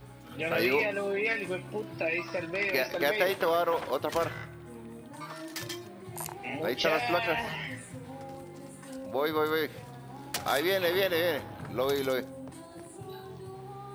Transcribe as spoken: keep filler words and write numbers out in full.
Yo lo vi, ya lo vi, el hijo de puta, ahí está el medio. Quédate ahí, te voy a dar otra par. Mucha. Ahí están las placas. Voy, voy, voy. Ahí viene, viene, viene. Lo vi, lo vi.